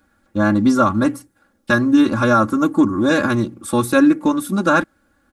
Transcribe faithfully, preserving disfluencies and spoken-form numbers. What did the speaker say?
Yani bir zahmet kendi hayatını kur ve hani sosyallik konusunda da her